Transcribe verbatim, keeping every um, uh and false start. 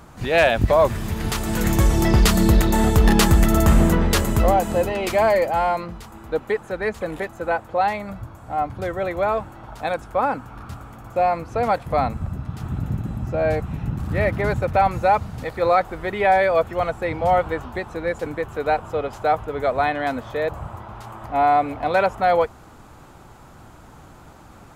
Yeah, fog. Alright, so there you go. Um, the bits of this and bits of that plane um, flew really well, and it's fun. It's um, so much fun. So yeah, give us a thumbs up if you like the video, or if you want to see more of this, bits of this and bits of that sort of stuff that we got laying around the shed. Um, and let us know what